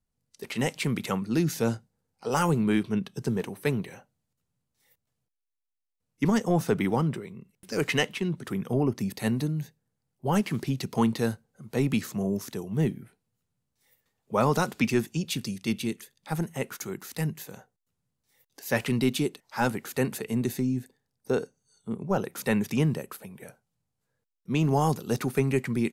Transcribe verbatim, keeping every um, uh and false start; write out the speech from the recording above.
The connection becomes looser, allowing movement of the middle finger. You might also be wondering, if there are connections between all of these tendons, why can Peter Pointer and Baby Small still move? Well, that's because each of these digits have an extra extensor. The second digit has extensor indices that, well, extends the index finger. Meanwhile, the little finger can be